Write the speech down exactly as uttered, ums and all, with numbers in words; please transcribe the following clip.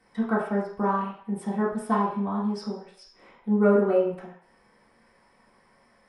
took her for his bride, and set her beside him on his horse, and rode away with her.